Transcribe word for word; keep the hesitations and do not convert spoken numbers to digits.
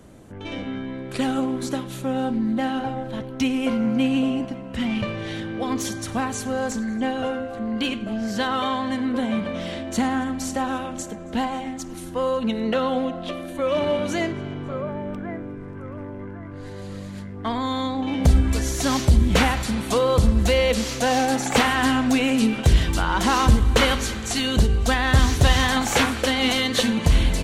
Closed off from love, I didn't need the pain. Once or twice was enough, and it was all in vain. Time starts to pass before you know it, you're frozen. Oh, but something happened for the very first time with you. My heart had melted to the ground, found something true.